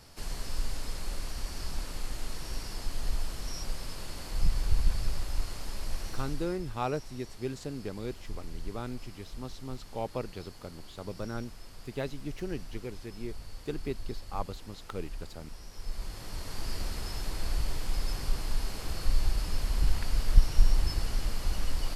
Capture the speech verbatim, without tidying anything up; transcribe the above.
خاندٲنی حالت یتھ وِلسن بٮ۪مٲرۍ چھِ وننہٕ یِوان چھِ جسمس منٛز کاپر جذب کرنُک سبب بنان تِکیازِ یہِ چھُنہٕ جِگر ذٔریعہٕ تِلہٕ پیٚتۍ کِس آبس منٛز خٲرج گژھان۔